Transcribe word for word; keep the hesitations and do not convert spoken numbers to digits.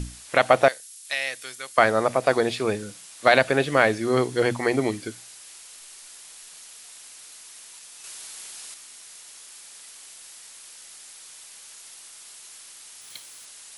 Pra Pata... É, Torres del Paine, lá na Patagônia chilena. Vale a pena demais, viu? Eu, eu recomendo muito.